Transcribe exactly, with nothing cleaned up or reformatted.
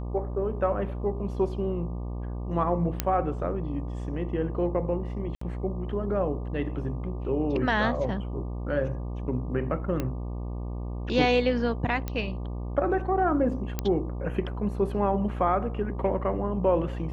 cortou e tal, aí ficou como se fosse um, uma almofada, sabe, de, de cimento, e ele colocou a bola em cima, e, tipo, ficou muito legal. Daí depois ele pintou que e massa. Tal, tipo, é, tipo, bem bacana. E tipo, aí ele usou pra quê? Pra decorar mesmo, tipo, fica como se fosse uma almofada que ele coloca uma bola assim em